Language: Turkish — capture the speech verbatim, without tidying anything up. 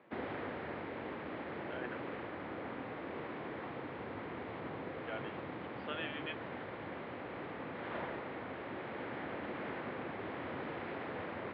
Aynen. Yani insan elinin